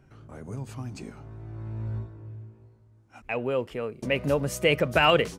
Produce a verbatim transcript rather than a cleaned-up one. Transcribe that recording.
I will find you. I will kill you. Make no mistake about it.